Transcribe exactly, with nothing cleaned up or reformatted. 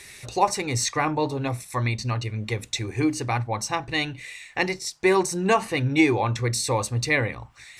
Plotting is scrambled enough for me to not even give two hoots about what's happening, and it builds nothing new onto its source material.